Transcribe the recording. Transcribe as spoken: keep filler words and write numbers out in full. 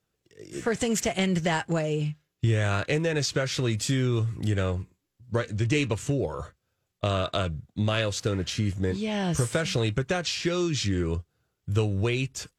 for things to end that way. Yeah, and then especially too, you know, right the day before uh, a milestone achievement yes. professionally, but that shows you the weight